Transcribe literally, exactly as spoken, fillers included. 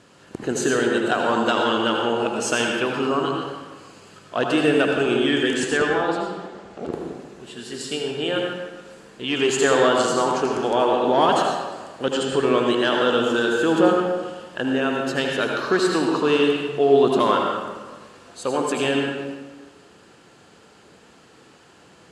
considering that that one, that one and that one all have the same filters on it. I did end up putting a U V steriliser, which is this thing in here. A U V steriliser is an ultraviolet light. I just put it on the outlet of the filter, and now the tanks are crystal clear all the time. So once again,